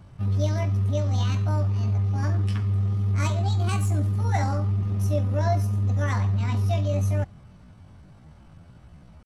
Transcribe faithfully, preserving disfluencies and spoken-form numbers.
peeler to peel the apple and the plum. Uh, you need to have some foil to roast the garlic. Now I showed you this earlier.